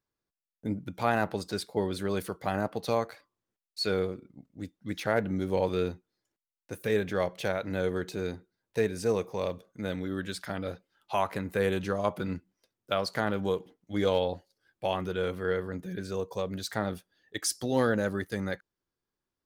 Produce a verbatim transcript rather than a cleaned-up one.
And the Pineapples Discord was really for pineapple talk. So we we tried to move all the the Theta Drop chatting over to ThetaZilla Club, and then we were just kind of hawking Theta Drop, and that was kind of what we all bonded over over in ThetaZilla Club, and just kind of exploring everything that